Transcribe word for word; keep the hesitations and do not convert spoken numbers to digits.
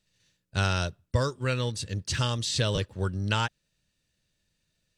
Uh, Burt Reynolds and Tom Selleck were not